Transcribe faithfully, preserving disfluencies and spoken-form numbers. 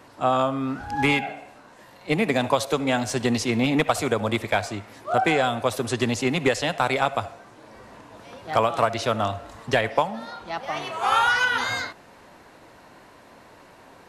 Um, di ini dengan kostum yang sejenis ini, ini pasti udah modifikasi. Tapi yang kostum sejenis ini biasanya tari apa? Japong. Kalau tradisional, jaipong? Japong.